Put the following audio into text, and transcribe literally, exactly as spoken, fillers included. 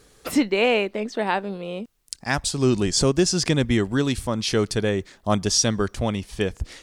today. Thanks for having me. Absolutely. So this is going to be a really fun show today on December twenty-fifth.